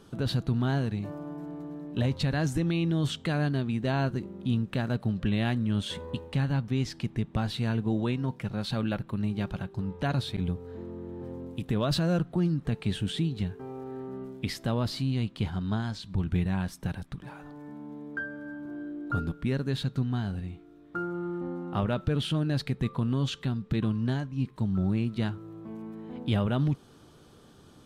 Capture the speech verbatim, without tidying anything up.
a tu madre, la echarás de menos cada Navidad y en cada cumpleaños, y cada vez que te pase algo bueno querrás hablar con ella para contárselo, y te vas a dar cuenta que su silla está vacía y que jamás volverá a estar a tu lado. Cuando pierdes a tu madre, habrá personas que te conozcan, pero nadie como ella, y habrá muchos